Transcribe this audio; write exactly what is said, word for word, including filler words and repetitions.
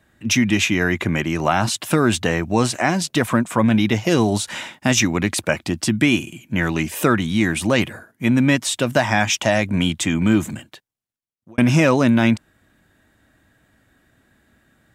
Judiciary Committee last Thursday was as different from Anita Hill's as you would expect it to be, nearly thirty years later, in the midst of the hashtag Me Too movement. When Hill in nineteen